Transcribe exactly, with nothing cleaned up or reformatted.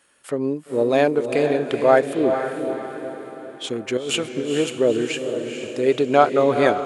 from the land of Canaan to buy food. So Joseph knew his brothers, but they did not know him.